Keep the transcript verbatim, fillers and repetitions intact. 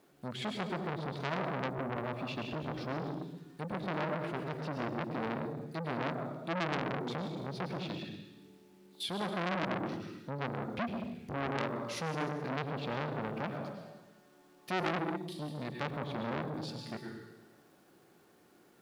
Donc sur cette écran central, on va pouvoir afficher plusieurs choses, et pour cela, il faut activer B T L, et de là, de nouvelles options vont s'afficher. Sur la colonne gauche, nous avons PIP pour pouvoir changer l'affichage de la carte, T D qui n'est pas fonctionnel, ainsi que